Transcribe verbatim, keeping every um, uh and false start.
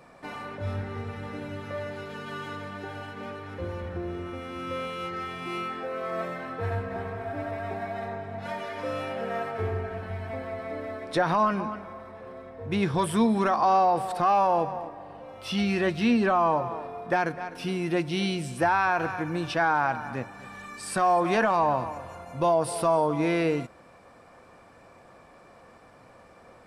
جهان بی حضور آفتاب تیرگی را در تیرگی ضرب می کرد، سایه را با سایه